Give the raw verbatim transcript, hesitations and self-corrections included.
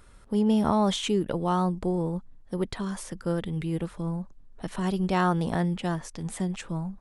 We may all shoot a wild bull that would toss the good and beautiful by fighting down the unjust and sensual.